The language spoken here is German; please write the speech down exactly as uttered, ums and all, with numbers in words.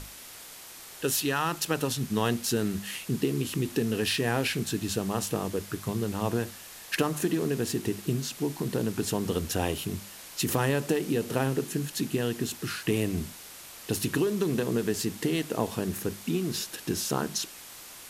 Das Jahr zweitausendneunzehn, in dem ich mit den Recherchen zu dieser Masterarbeit begonnen habe, stand für die Universität Innsbruck unter einem besonderen Zeichen. Sie feierte ihr dreihundertfünfzigjähriges Bestehen. Dass die Gründung der Universität auch ein Verdienst des Salzburger